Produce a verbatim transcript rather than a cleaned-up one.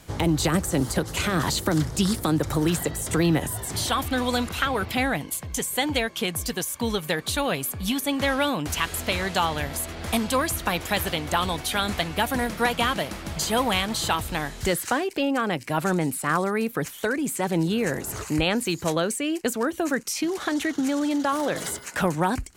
And Jackson took cash from defund the police extremists. Schaffner will empower parents to send their kids to the school of their choice using their own taxpayer dollars. Endorsed by President Donald Trump and Governor Greg Abbott, Joanne Schaffner. Despite being on a government salary for thirty-seven years, Nancy Pelosi is worth over two hundred million dollars. Corrupt,